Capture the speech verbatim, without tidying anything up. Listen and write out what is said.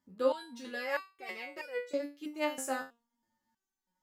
दोन जुलयाक कॅलेंडराचेर कितें आसा?